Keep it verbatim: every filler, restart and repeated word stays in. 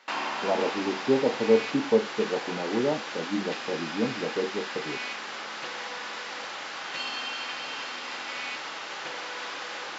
La resolució que s'adopti pot ser reconeguda seguint les previsions d'aquests estatuts.